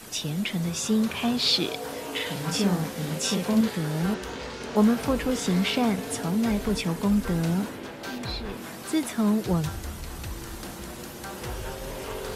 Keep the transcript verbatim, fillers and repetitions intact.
虔诚的心开始，成就一切功德。我们付出行善，从来不求功德。但是自从我